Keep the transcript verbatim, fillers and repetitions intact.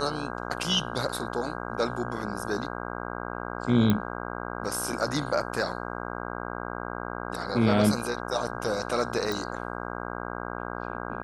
اكيد بهاء سلطان ده البوب بالنسبه لي. امم. بس القديم بقى بتاعه، يعني اغنيه ما مثلا زي بتاعت ثلاث دقايق.